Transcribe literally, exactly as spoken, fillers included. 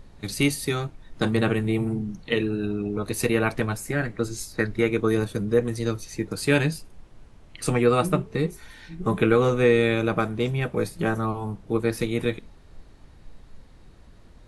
ejercicio. También aprendí el, lo que sería el arte marcial, entonces sentía que podía defenderme en ciertas situaciones. Eso me ayudó bastante, aunque luego de la pandemia pues ya no pude seguir